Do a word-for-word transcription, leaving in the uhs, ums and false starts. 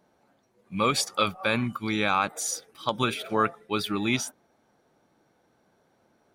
Most of Ben Gwiat's published work was released